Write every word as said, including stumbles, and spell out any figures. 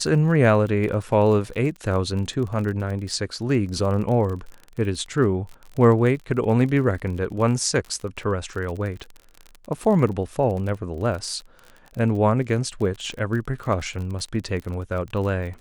in reality a fall of eight thousand two hundred ninety-six leagues on an orb, it is true, where weight could only be reckoned at one-sixth of terrestrial weight. A formidable fall, nevertheless, and one against which every precaution must be taken without delay.